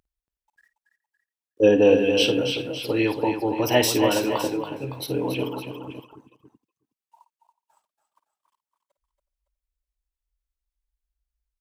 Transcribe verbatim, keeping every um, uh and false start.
对对对，是的，是的，所以我我不太习惯那个口味，所以我就